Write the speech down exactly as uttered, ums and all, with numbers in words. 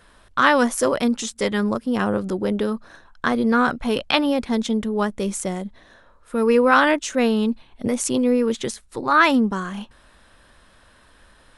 I was so interested in looking out of the window, I did not pay any attention to what they said, for we were on a train and the scenery was just flying by.